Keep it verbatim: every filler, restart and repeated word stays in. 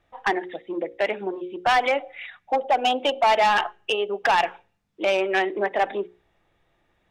a nuestros inspectores municipales, justamente para educar. Eh, nuestra principal